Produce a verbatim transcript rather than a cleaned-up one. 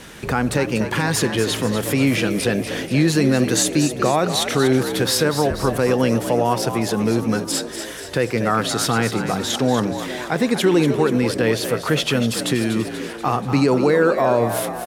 I'm taking passages from Ephesians and using them to speak God's truth to several prevailing philosophies and movements taking our society by storm. I think it's really important these days for Christians to uh, be aware of